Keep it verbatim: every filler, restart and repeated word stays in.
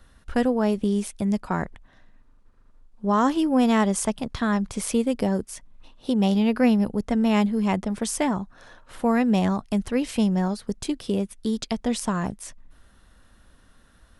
put away these in the cart. While he went out a second time to see the goats, he made an agreement with the man who had them for sale, for a male and three females with two kids each at their sides.